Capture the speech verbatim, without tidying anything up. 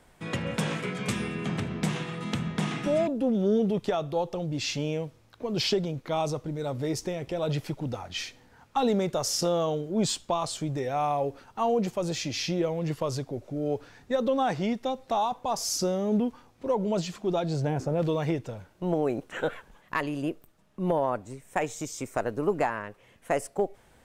Todo mundo que adota um bichinho, quando chega em casa a primeira vez, tem aquela dificuldade. A alimentação, o espaço ideal, aonde fazer xixi, aonde fazer cocô. E a dona Rita tá passando por algumas dificuldades nessa, né, dona Rita? Muito. A Lili morde, faz xixi fora do lugar, faz cocô